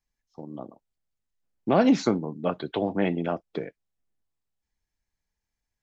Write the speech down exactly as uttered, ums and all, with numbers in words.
そんなの。何すんのだって透明になって。